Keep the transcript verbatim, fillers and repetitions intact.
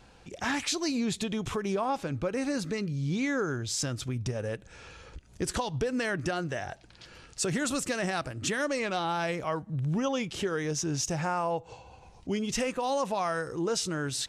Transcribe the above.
actually used to do pretty often, but it has been years since we did it. It's called Been There, Done That. So here's what's going to happen. Jeremy and I are really curious as to how, when you take all of our listeners'